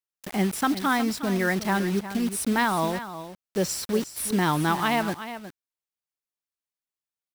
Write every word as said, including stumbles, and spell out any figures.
And sometimes when you're in town, you can smell the sweet smell. Now, I haven't